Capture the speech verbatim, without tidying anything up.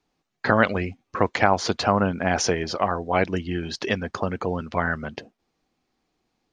Currently, procalcitonin assays are widely used in the clinical environment.